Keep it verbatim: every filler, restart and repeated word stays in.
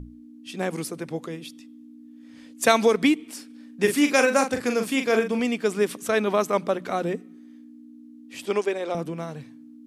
și n-ai vrut să te pocăiești. Ți-am vorbit de fiecare dată când în fiecare duminică îți lăsai nevasta în parcare și tu nu veneai la adunare.